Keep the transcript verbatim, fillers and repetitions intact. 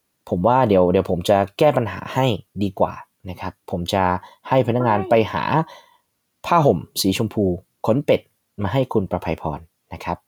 ผมว่าเดี๋ยวเดี๋ยวผมจะแก้ปัญหาให้ดีกว่านะครับผมจะให้พนักงานไปหาผ้าห่มสีชมพูขนเป็ดมาให้คุณประภัยพรนะครับ